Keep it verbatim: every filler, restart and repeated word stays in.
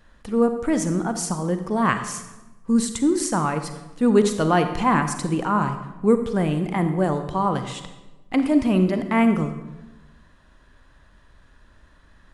through a prism of solid glass, whose two sides through which the light passed to the eye were plain and well polished, and contained an angle